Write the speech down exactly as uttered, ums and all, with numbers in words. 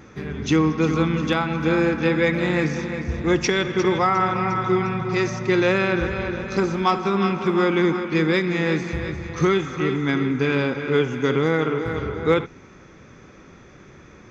Yıldızım jandı debеңiz, öçe turgan gün teskeler, hizmatın tübölük debеңiz, köz ilmemde özgörür, öt